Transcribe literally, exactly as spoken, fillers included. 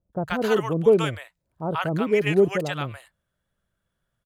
ᱠᱟᱛᱷᱟ ᱨᱚᱲ ᱵᱚᱱᱫᱚᱭ ᱢᱮ ᱟᱨ ᱠᱟᱹᱢᱤ ᱨᱮ ᱨᱩᱣᱟᱹᱲ ᱪᱟᱞᱟᱜ ᱢᱮ।